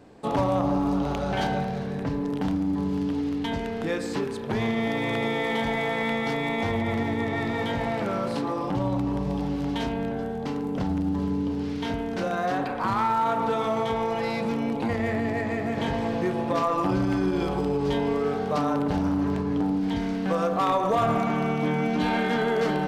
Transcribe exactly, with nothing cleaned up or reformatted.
Yes, it's been so long that I don't even care if I live or if I die, but I wonder